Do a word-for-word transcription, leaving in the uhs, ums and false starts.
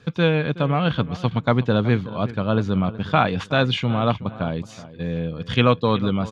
את, את המערכת. בסוף מכבי תל אביב, אוהד קרא לזה מהפכה, היא עשתה איזשהו מהלך בקיץ, התחילה אותו עוד למעשה